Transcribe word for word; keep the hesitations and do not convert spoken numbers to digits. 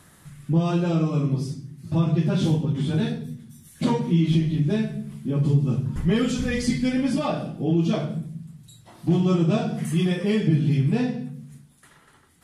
mahalle aralarımız parke taş olmak üzere çok iyi şekilde yapıldı. Mevcut eksiklerimiz var, olacak. Bunları da yine el birliğimle